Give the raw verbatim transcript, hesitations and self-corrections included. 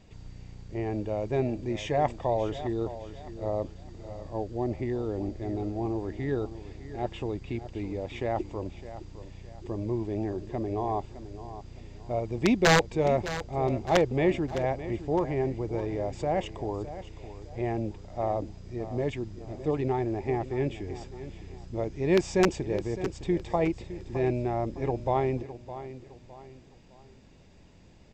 And uh, then these shaft collars here, uh, uh, one here and, and then one over here, actually keep the uh, shaft from from moving or coming off. Uh, the V-belt, uh, um, I had measured that beforehand with a uh, sash cord, and uh, it measured thirty-nine and a half inches. But it is sensitive. If it's too tight, then um, it'll bind.